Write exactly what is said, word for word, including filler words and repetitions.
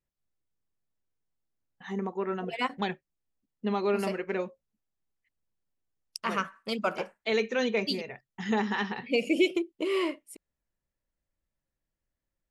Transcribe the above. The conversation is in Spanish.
Ay, no me acuerdo el nombre. ¿Era? Bueno, no me acuerdo no el nombre, sé. pero... Ajá, bueno, no importa. Electrónica en sí. general. sí.